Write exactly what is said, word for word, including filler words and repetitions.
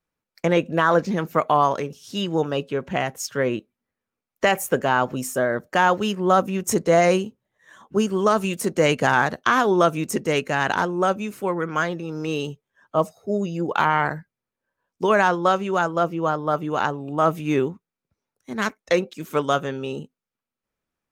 and acknowledge him for all, and he will make your path straight. That's the God we serve. God, we love you today. We love you today, God. I love you today, God. I love you for reminding me of who you are. Lord, I love you. I love you. I love you. I love you. And I thank you for loving me.